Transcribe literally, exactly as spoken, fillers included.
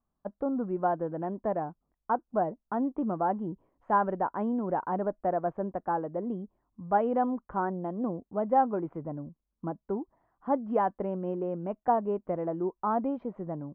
ಮತ್ತೊಂದು ವಿವಾದದ ನಂತರ ಅಕ್ಬರ್ ಅಂತಿಮವಾಗಿ ಸಾವಿರದ ಐನೂರ ಅರವತ್ತರ ವಸಂತಕಾಲದಲ್ಲಿ ಬೈರಮ್ ಖಾನ್ನನ್ನು ವಜಾಗೊಳಿಸಿದನು ಮತ್ತು ಹಜ್ ಯಾತ್ರೆ ಮೇಲೆ ಮೆಕ್ಕಾಗೆ ತೆರಳಲು ಆದೇಶಿಸಿದನು.